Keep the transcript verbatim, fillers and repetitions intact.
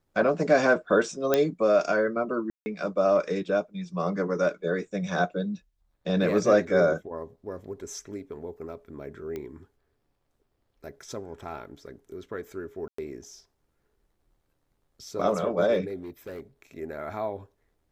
I don't think I have personally, but I remember reading about a Japanese manga where that very thing happened, and it Yeah, I've was had a like dream a before where I went to sleep and woken up in my dream like several times. Like it was probably three or four days. So wow, that's no what really way. made me think, you know, how.